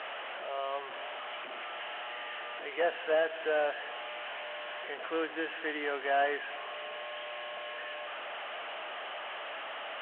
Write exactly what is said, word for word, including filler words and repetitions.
Um, I guess that uh, concludes this video, guys.